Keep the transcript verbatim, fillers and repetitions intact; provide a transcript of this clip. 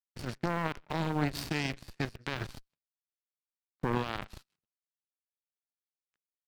Because God always saves his best for last.